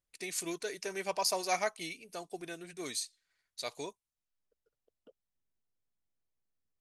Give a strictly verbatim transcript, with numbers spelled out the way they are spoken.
que tem fruta, e também vai passar a usar haki, então combinando os dois. Sacou?